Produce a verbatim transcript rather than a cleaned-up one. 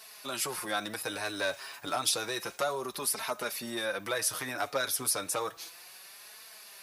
نشوفوا يعني مثل هالانشطه ذي تتطور وتوصل حتى في بلايص اخرين ابار سوسه نتصور